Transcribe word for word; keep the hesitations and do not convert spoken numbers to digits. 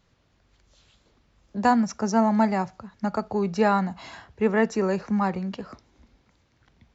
дана сказала малявка на какую диана превратила их в маленьких